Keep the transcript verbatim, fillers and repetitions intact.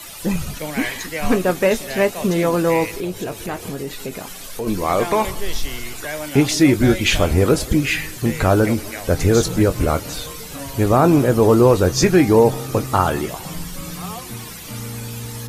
Und der Westwest-Neurolog Isler Plattmodestega. Und weiter? Ich sehe wirklich von Heresbisch und Kallen das Heresbierplatt. Wir waren im Everolor seit sieben Jahren und alle.